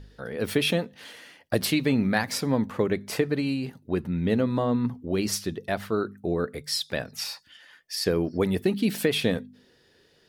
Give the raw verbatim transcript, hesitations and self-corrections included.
Efficient, achieving maximum productivity with minimum wasted effort or expense. So when you think efficient,